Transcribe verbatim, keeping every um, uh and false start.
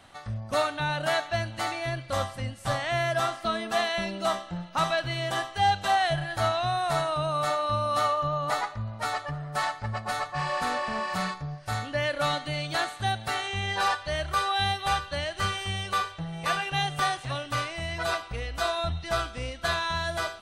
Con arrepentimiento sincero hoy vengo a pedirte perdón. De rodillas te pido, te ruego, te digo que regreses conmigo, que no te olvides.